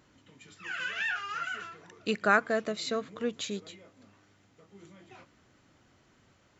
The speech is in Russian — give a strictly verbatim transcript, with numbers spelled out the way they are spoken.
и как это все включить